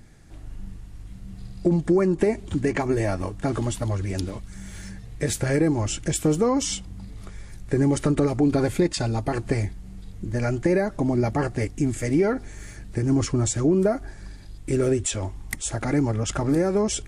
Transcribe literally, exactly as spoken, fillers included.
un puente de cableado, tal como estamos viendo. Extraeremos estos dos. Tenemos tanto la punta de flecha en la parte delantera como en la parte inferior. Tenemos una segunda y lo dicho, sacaremos los cableados